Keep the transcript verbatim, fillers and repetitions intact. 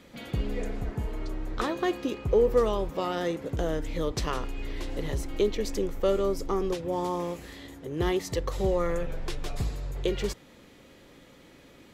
I like the overall vibe of Hilltop. It has interesting photos on the wall, a nice decor, interesting